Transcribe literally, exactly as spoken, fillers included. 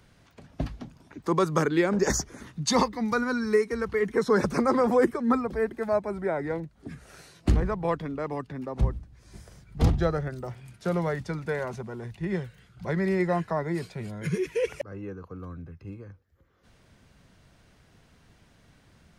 तो बस भर लिया हम। जैसे जो कंबल में लेके लपेट के सोया था ना, मैं वही कंबल लपेट के वापस भी आ गया हूँ। भाई साहब बहुत ठंडा है, बहुत ठंडा, बहुत बहुत ज़्यादा ठंडा। चलो भाई चलते हैं यहाँ से पहले, ठीक है भाई। मेरी एक आँख कहाँ गई? अच्छा यहाँ है भाई, ये देखो लौंडे, ठीक है।